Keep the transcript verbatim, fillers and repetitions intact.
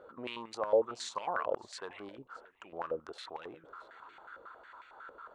means all this sorrow, said he to one of the slaves.